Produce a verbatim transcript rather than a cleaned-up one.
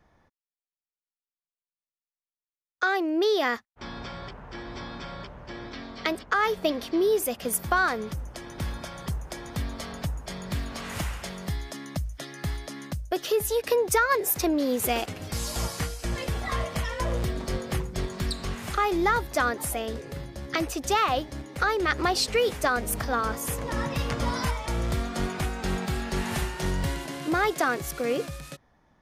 I'm Mia. And I think music is fun. Because you can dance to music. I love dancing. And today, I'm at my street dance class. My dance group